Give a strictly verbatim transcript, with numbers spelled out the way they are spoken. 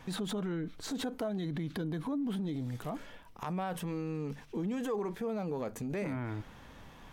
소설을 쓰셨다는 얘기도 있던데 그건 무슨 얘기입니까? 아마 좀 은유적으로 표현한 것 같은데 음.